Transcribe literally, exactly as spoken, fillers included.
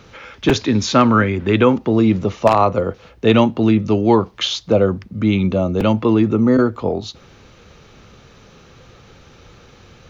Just in summary, they don't believe the Father. They don't believe the works that are being done. They don't believe the miracles.